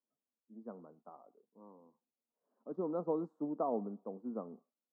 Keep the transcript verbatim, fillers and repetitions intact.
影响蛮大的。嗯，而且我们那时候是输到我们董事长